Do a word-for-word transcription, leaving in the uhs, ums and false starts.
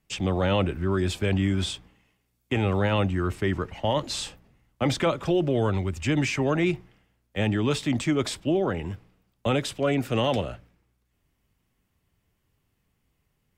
them around at various venues in and around your favorite haunts. I'm Scott Colborn with Jim Shorney, and you're listening to Exploring Unexplained Phenomena.